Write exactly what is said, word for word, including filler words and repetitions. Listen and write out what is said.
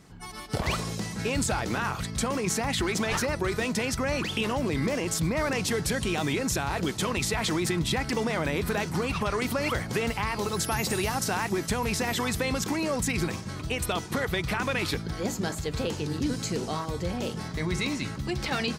Inside and out, Tony's Sasheries makes everything taste great. In only minutes, marinate your turkey on the inside with Tony's Sasheries injectable marinade for that great buttery flavor. Then add a little spice to the outside with Tony's Sasheries famous Creole seasoning. It's the perfect combination. This must have taken you two all day. It was easy. With Tony